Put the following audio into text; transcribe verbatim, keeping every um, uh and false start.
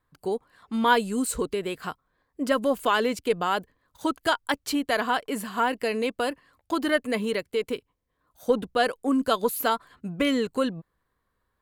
کو مایوس ہوتے دیکھا جب وہ فالج کے بعد خود کا اچھی طرح اظہار کرنے پر قدرت نہیں رکھتے تھے۔ خود پر ان کا غصہ بالکل